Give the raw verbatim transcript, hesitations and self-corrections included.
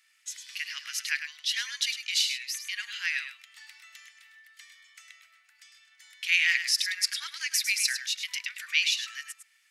can help us tackle challenging issues in Ohio. K X turns complex research into information that's